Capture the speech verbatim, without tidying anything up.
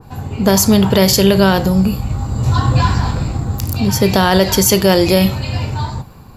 दस minute pressure लगा दूँगी जिससे दाल अच्छे से गल जाए।